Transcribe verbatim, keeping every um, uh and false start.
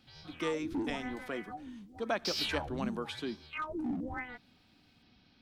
gave Daniel favor. Go back up to chapter one and verse two.